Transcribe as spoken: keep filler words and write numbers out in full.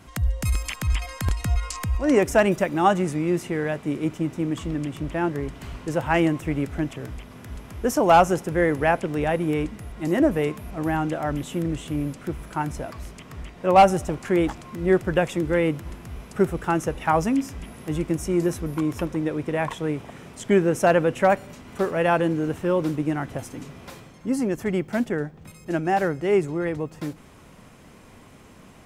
One of the exciting technologies we use here at the A T and T Machine-to-Machine Foundry is a high-end three D printer. This allows us to very rapidly ideate and innovate around our machine-to-machine proof of concepts. It allows us to create near production grade proof of concept housings. As you can see, this would be something that we could actually screw to the side of a truck, put right out into the field and begin our testing. Using the three D printer, in a matter of days we were able to